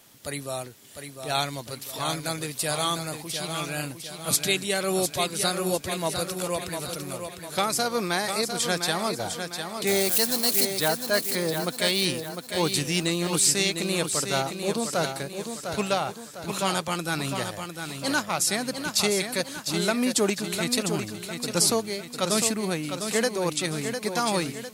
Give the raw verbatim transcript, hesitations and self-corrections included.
परिवार प्यार मोहब्बत खानदान दे विच आराम नाल खुशी नाल रहन। ऑस्ट्रेलिया रहो, पाकिस्तान रहो, अपनी मोहब्बत करो अपने वतन नाल। खान साहब मैं ये पूछना चाहांगा कि कहंदे ने कि जद तक मकई भुजदी नहीं उहनूं सेक नहीं अपड़दा उदों तक फुल्ला मखाना बनदा नहीं है। इन्हां हासियां दे पिछे एक लम्मी चौड़ी कोई खेचल होनी, दसोगे कदों शुरू होई, किहड़े दौर च होई, किदां होई?